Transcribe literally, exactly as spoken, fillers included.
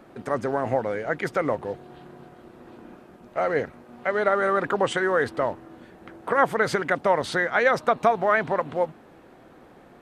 Detrás de Van Horde. Aquí está el loco. A ver, a ver, a ver, a ver cómo se dio esto. Crawford es el catorce. Allá está Todd Bowen por, por,